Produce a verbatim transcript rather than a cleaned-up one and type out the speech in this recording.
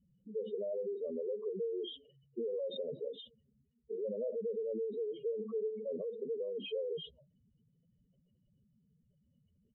personalities on the local news here in Los Angeles. He's won a half a dozen Emmys as a film critic and host of his own shows.